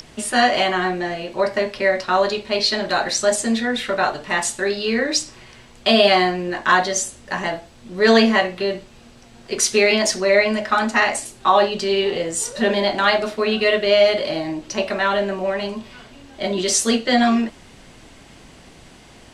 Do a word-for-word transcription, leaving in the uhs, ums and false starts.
Lisa, and I'm an orthokeratology patient of Doctor Schlesinger's for about the past three years, and I just I have really had a good experience wearing the contacts. All you do is put them in at night before you go to bed and take them out in the morning, and you just sleep in them.